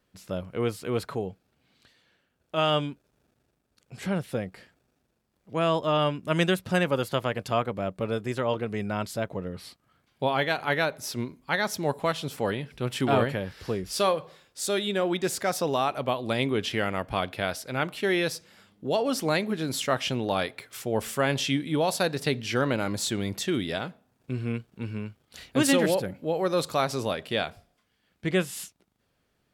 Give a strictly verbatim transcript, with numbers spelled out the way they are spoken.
though. It was it was cool. Um, I'm trying to think. Well, um, I mean, there's plenty of other stuff I can talk about, but uh, these are all going to be non sequiturs. Well, I got I got some I got some more questions for you. Don't you worry. Okay, please. So so you know, we discuss a lot about language here on our podcast, and I'm curious, what was language instruction like for French? You you also had to take German, I'm assuming, too, yeah? Mm-hmm. Mm-hmm. It was and so interesting. What, what were those classes like? Yeah. Because